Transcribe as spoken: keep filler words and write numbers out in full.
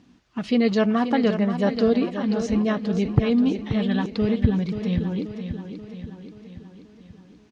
A fine giornata gli organizzatori hanno assegnato dei premi ai relatori più meritevoli.